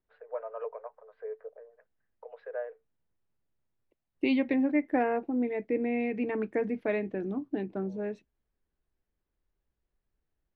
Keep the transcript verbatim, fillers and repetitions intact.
Sí, bueno, no lo conozco, no sé eh, cómo será él. Sí, yo pienso que cada familia tiene dinámicas diferentes, ¿no? Mm, Entonces,